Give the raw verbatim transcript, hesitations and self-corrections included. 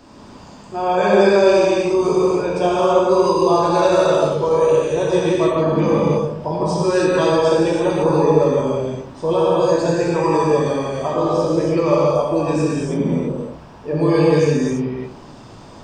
చాలా వరకు మా దగ్గర ఎనర్జీ డిపార్ట్మెంట్లో పంపర్ స్టోరేజ్ ప్రాజెక్ట్స్ అన్నీ కూడా గ్రౌండ్ చేద్దాం, సోలార్ ప్రాజెక్ట్స్ అన్నీ గ్రౌండ్ చేద్దాం. ఆ రోజు సబ్మిట్లో అప్రూవ్ చేసేసి ఎంఓఎల్ చేసింది.